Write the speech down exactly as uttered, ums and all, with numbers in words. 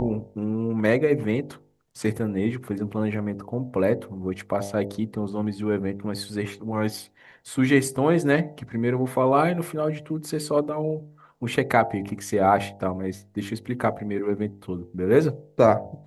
um mega evento sertanejo, fiz um planejamento completo. Vou te passar aqui, tem os nomes do evento, umas, suge- umas sugestões, né? Que primeiro eu vou falar e no final de tudo você só dá um, um check-up aí, o que que você acha e tal. Mas deixa eu explicar primeiro o evento todo, beleza? Tá.